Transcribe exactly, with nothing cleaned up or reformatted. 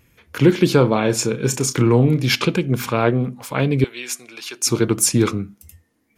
Glücklicherweise ist es gelungen, die strittigen Fragen auf einige wesentliche zu reduzieren.